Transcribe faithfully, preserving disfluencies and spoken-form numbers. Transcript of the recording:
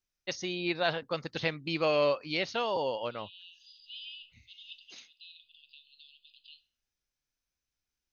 ¿Es ir a conciertos en vivo y eso o, o no?